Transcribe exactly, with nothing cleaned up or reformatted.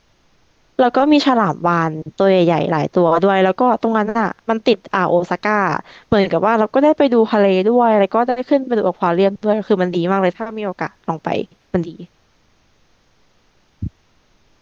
แล้วก็มีฉลามวาฬตัวใหญ่ๆหลายตัวด้วยแล้วก็ตรงนั้นอ่ะมันติดอ่าวโอซาก้าเหมือนกับว่าเราก็ได้ไปดูทะเลด้วยแล้วก็ได้ขึ้นไปดูอควาเรียมด้วยคือมันดีมากเลยถ้ามีโอกาสลองไปมันดี